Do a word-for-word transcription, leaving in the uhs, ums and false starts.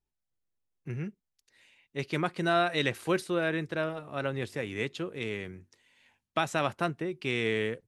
Ujú. Es que más que nada el esfuerzo de haber entrado a la universidad, y de hecho, em, pasa bastante que